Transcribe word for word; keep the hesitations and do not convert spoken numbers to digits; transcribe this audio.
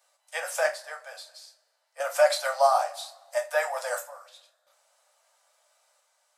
It affects their business. It affects their lives, and they were there first.